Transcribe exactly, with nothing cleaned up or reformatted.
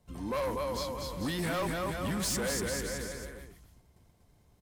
Lowe's, we help, you save.